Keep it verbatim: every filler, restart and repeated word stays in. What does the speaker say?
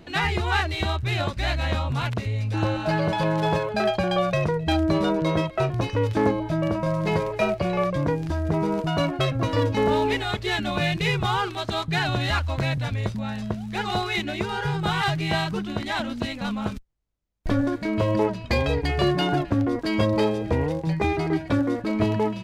Na yuani opi okega yo matinga. Omino tieno endi mol mosokeo yako geta mikwaya. Kego wino yuoro magi ya kutunyaru singa mami.